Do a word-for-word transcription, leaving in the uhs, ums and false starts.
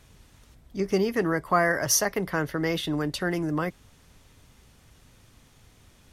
You can even require a second confirmation when turning the microphone.